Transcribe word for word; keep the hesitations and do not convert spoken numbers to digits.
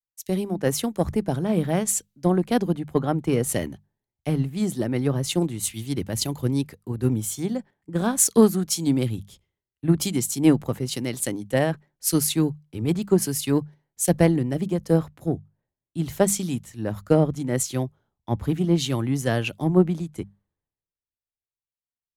Expérimentation portée par l'A R S dans le cadre du programme T S N. Elle vise l'amélioration du suivi des patients chroniques au domicile grâce aux outils numériques. L'outil destiné aux professionnels sanitaires, sociaux et médico-sociaux s'appelle le Navigateur Pro. Il facilite leur coordination en privilégiant l'usage en mobilité.